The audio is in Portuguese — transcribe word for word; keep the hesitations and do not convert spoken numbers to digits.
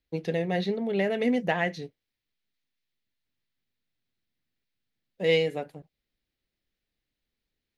Muito, né, eu imagino mulher da mesma idade. É, exato.